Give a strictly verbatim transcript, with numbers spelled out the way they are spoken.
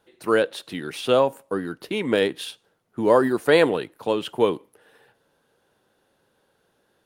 threats to yourself or your teammates who are your family, close quote.